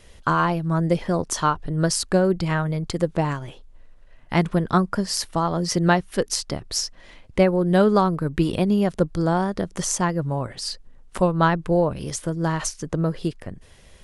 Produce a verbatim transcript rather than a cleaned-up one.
I am on the hilltop and must go down into the valley. And when Uncas follows in my footsteps, there will no longer be any of the blood of the Sagamores, for my boy is the last of the Mohican.